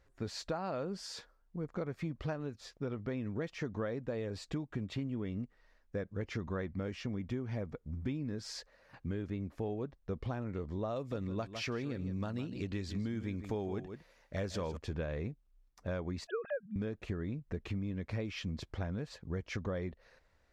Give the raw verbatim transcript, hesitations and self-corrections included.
The stars, we've got a few planets that have been retrograde. They are still continuing that retrograde motion. We do have Venus moving forward, the planet of love and luxury, luxury and, and money. money. It is, is moving, moving forward, forward as, as of, of today. Uh, we still have Mercury, the communications planet, retrograde.